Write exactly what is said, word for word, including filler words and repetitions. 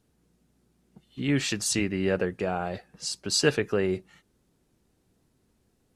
You should see the other guy. Specifically,